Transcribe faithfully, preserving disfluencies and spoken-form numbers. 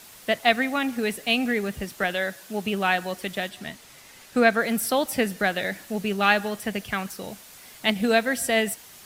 that everyone who is angry with his brother will be liable to judgment. Whoever insults his brother will be liable to the council, and whoever says